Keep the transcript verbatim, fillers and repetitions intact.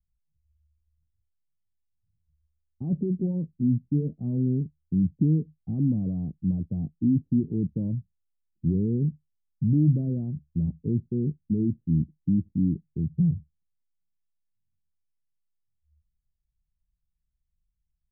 Akwụkwọ ncheanwụ nke a maara maka isi ụtọ wee buba ya na ofe na-esi isi ụtọ.